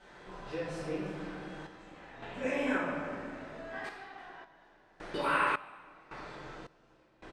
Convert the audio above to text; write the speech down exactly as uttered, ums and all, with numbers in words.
Jesse. Bam! Wow!